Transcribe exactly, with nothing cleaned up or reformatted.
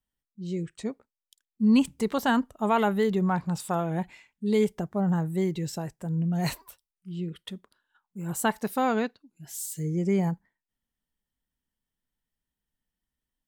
YouTube. nittio procent av alla videomarknadsförare litar på den här videosajten nummer ett, YouTube. Och jag har sagt det förut och jag säger det igen.